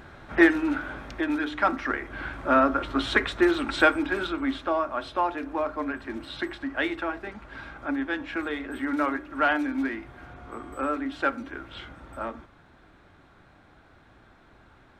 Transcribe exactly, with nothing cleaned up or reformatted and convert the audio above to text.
in in this country. Uh, that's the sixties and seventies, and we start. I started work on it in sixty-eight, I think, and eventually, as you know, it ran in the early seventies. Um,